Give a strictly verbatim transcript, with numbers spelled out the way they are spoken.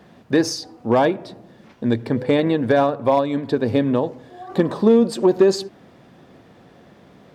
This rite, in the companion val- volume to the hymnal, concludes with this